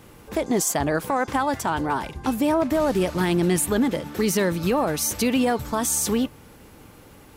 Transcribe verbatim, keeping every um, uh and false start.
Fitness center for a Peloton ride. Availability at Langham is limited. Reserve your Studio Plus suite